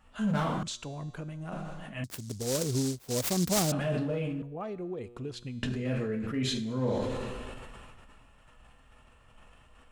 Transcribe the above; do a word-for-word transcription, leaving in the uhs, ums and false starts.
A mountain storm coming up, answered the boy, who for some time had lain wide awake listening to the ever-increasing roar.